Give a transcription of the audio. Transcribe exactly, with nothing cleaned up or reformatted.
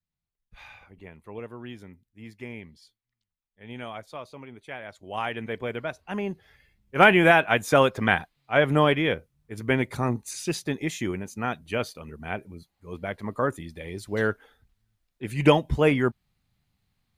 again, for whatever reason, these games, and, you know, I saw somebody in the chat ask, why didn't they play their best? I mean, if I knew that, I'd sell it to Matt. I have no idea. It's been a consistent issue, and it's not just under Matt. It was goes back to McCarthy's days, where if you don't play your